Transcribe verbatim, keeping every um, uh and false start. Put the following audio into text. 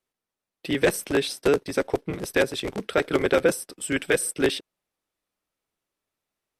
Die westlichste dieser Kuppen ist der sich in gut drei Kilometer west-südwestlich